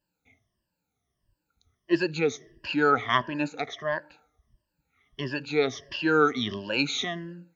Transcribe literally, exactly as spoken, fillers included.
Is it just pure happiness extract? Is it just pure elation?